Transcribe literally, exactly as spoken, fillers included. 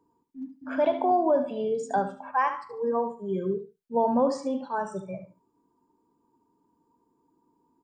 Critical reviews of Cracked Rear View were mostly positive.